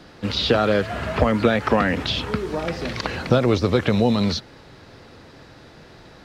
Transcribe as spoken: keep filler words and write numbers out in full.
And shot at point blank range. That was the victim woman's